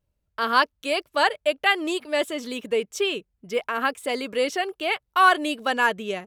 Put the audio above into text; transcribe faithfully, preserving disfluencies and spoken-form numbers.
अहाँक केक पर एकटा नीक मैसेज लिखि दैत छी जे अहाँक सेलिब्रेशनकेँ आओर नीक बना दिअय।